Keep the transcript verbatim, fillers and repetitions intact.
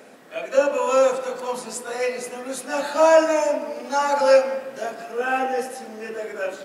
Когда бываю в таком состоянии, становлюсь нахальным, наглым, до крайности мне тогда